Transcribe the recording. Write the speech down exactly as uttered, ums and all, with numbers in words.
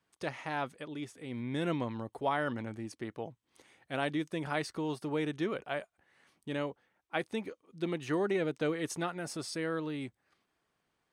to have at least a minimum requirement of these people. And I do think high school is the way to do it. I, you know, I think the majority of it, though, it's not necessarily